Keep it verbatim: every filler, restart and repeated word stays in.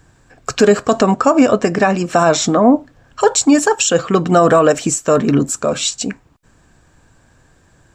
których potomkowie odegrali ważną, choć nie zawsze chlubną rolę w historii ludzkości.